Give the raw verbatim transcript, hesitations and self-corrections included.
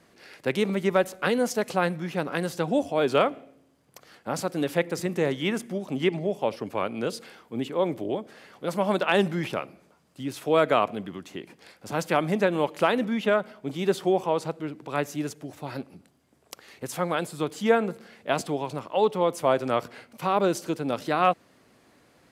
Da geben wir jeweils eines der kleinen Bücher an eines der Hochhäuser. Das hat den Effekt, dass hinterher jedes Buch in jedem Hochhaus schon vorhanden ist und nicht irgendwo. Und das machen wir mit allen Büchern, die es vorher gab in der Bibliothek. Das heißt, wir haben hinterher nur noch kleine Bücher und jedes Hochhaus hat bereits jedes Buch vorhanden. Jetzt fangen wir an zu sortieren. Erste Hochhaus nach Autor, zweite nach Farbe, das dritte nach Jahr.